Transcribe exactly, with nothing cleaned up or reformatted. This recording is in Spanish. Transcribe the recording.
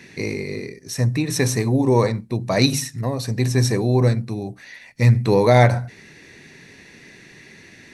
eh, sentirse seguro en tu país, ¿no? Sentirse seguro en tu, en tu hogar.